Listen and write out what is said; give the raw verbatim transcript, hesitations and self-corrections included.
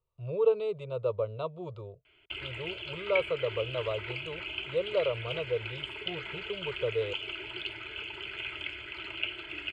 ಮೂರನೇ ದಿನದ ಬಣ್ಣ ಬೂದು. ಇದು ಉಲ್ಲಾಸದ ಬಣ್ಣವಾಗಿದ್ದು ಎಲ್ಲರ ಮನದಲ್ಲಿ ಸ್ಫೂರ್ತಿ ತುಂಬುತ್ತದೆ.